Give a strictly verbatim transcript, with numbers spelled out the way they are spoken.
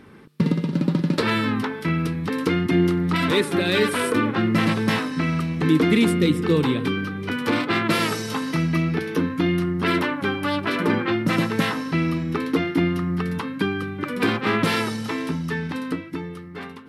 Esta es mi triste historia.